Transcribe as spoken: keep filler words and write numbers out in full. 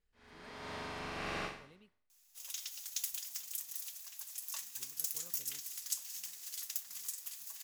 Polémica. Yo me recuerdo que Nick